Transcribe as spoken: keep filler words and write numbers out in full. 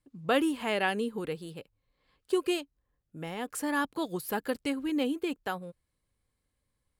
بڑی حیرانی ہو رہی ہے کیونکہ میں اکثر آپ کو غصہ کرتے ہوئے نہیں دیکھتا ہوں۔